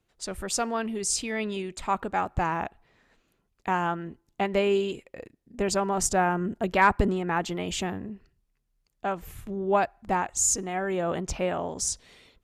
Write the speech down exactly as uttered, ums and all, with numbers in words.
So for someone who's hearing you talk about that, um, and they, there's almost um, a gap in the imagination of what that scenario entails,